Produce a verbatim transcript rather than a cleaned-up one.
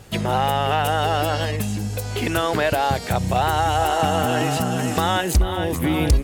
Demais, que não era capaz, mas não ouvi